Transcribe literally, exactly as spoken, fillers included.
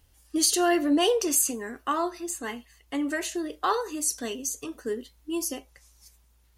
Nestroy remained a singer all his life, and virtually all his plays include music.